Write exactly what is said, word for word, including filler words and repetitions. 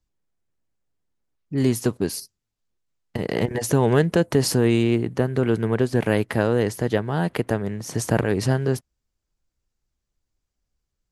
Listo, pues eh, en este momento te estoy dando los números de radicado de esta llamada que también se está revisando.